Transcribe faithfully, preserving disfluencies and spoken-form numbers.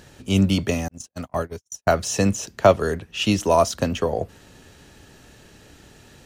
indie bands and artists have since covered She's Lost Control.